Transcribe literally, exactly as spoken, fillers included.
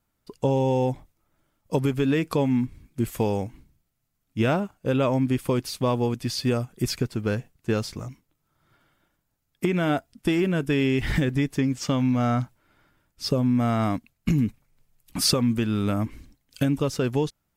og, og vi vil ikke, om vi får ja, eller om vi får et svar, hvor de siger, I skal tilbage til jeres land. En af, det er en af de, de ting, som, uh, som, uh, som vil uh, ændre sig i vores